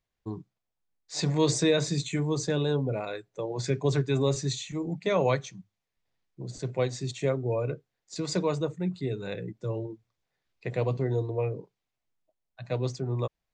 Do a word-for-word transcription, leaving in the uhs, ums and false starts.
Se você assistiu, você ia lembrar. Então, você com certeza não assistiu, o que é ótimo. Você pode assistir agora, se você gosta da franquia, né? Então, que acaba tornando uma, acaba se tornando